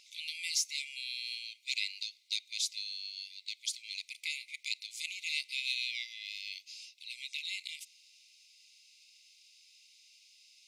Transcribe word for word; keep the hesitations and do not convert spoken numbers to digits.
secondo me stiamo guarendo da questo, da questo male, perché, ripeto, venire eh, alla Maddalena